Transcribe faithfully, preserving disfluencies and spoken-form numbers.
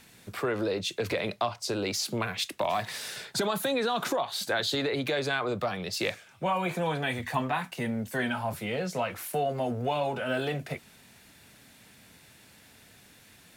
The privilege of getting utterly smashed by. So my fingers are crossed, actually, that he goes out with a bang this year. Well, we can always make a comeback in three and a half years, like former world and Olympic